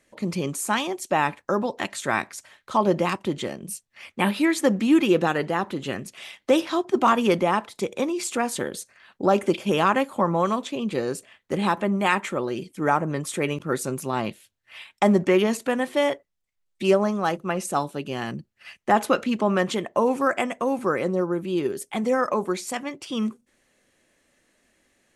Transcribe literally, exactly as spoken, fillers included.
contains science-backed herbal extracts called adaptogens. Now, here's the beauty about adaptogens. They help the body adapt to any stressors, like the chaotic hormonal changes that happen naturally throughout a menstruating person's life. And the biggest benefit? Feeling like myself again. That's what people mention over and over in their reviews. And there are over seventeen